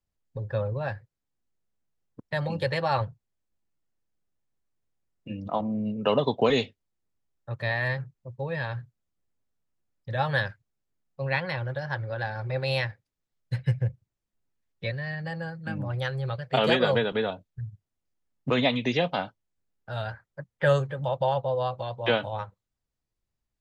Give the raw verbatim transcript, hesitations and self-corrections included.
Buồn cười quá à. Thế ông Ừ. muốn chơi tiếp không? Ừ, ông đố nó câu cuối đi. Ok, câu cuối hả? Thì đó nè, con rắn nào nó trở thành gọi là me me, kiểu nó nó nó, Ừ. nó bò nhanh nhưng mà có tia Ờ chớp bây giờ bây luôn. giờ bây giờ bơi nhanh như tia chớp hả? Ờ, nó trơn trơn bò bò bò bò bò bò Chưa. bò.